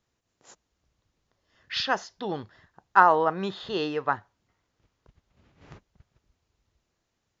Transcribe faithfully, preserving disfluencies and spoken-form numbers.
шастун алла михеева